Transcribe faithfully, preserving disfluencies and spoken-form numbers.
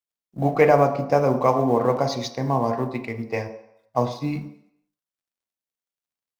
Guk erabakita daukagu borroka sistema barrutik egitea, auzi